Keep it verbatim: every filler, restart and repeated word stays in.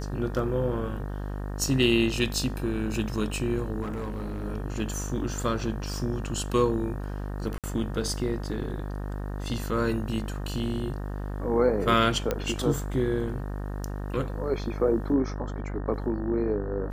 notamment euh, si les jeux type euh, jeux de voiture ou alors euh, jeux de foot, enfin jeux de foot ou sport ou par exemple foot, basket, euh, FIFA, N B A two K. Ouais. Enfin, je, je trouve que ouais. Ouais, FIFA et tout, je pense que tu peux pas trop jouer. Euh...